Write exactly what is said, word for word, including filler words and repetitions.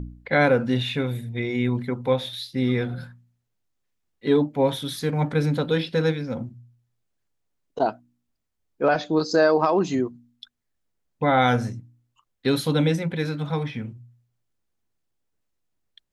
Cara, deixa eu ver o que eu posso ser. Eu posso ser um apresentador de televisão. Tá. Eu acho que você é o Raul Gil. Quase. Eu sou da mesma empresa do Raul Gil.